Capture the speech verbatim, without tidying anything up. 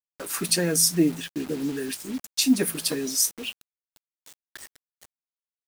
fırça yazısı değildir. Bir de bunu belirteyim. Çince fırça yazısıdır.